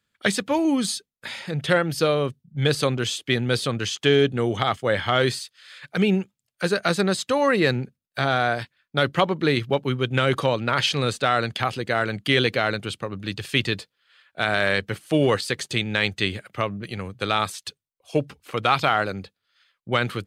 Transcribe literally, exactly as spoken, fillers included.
I suppose in terms of misunder- being misunderstood, no halfway house, I mean, as a, as an historian, uh, now probably what we would now call nationalist Ireland, Catholic Ireland, Gaelic Ireland was probably defeated uh, before sixteen ninety. Probably, you know, the last hope for that Ireland went with